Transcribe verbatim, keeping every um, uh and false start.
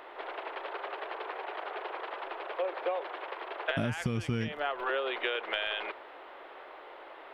That's so sick. Came out really good, man.